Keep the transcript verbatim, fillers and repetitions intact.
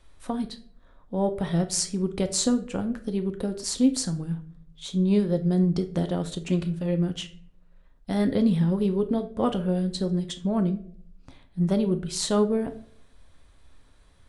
fight. Or perhaps he would get so drunk that he would go to sleep somewhere. She knew that men did that after drinking very much. And anyhow, he would not bother her until next morning, and then he would be sober